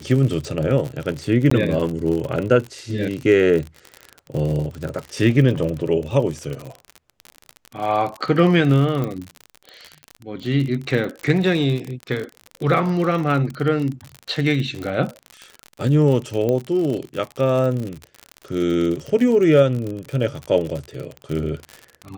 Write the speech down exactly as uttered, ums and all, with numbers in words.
기분 좋잖아요. 약간 즐기는 네. 마음으로 안 다치게 네. 어 그냥 딱 즐기는 정도로 하고 있어요. 아, 그러면은 뭐지? 이렇게 굉장히 이렇게 우람무람한 그런 체격이신가요? 아니요, 저도 약간 그 호리호리한 편에 가까운 것 같아요. 그